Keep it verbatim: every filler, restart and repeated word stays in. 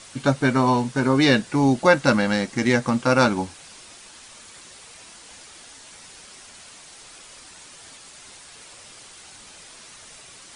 Estás pero, pero bien, tú cuéntame, me querías contar algo.